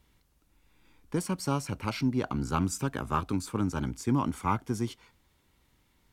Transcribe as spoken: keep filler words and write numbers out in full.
Deshalb saß Herr Taschenbier am Samstag erwartungsvoll in seinem Zimmer und fragte sich: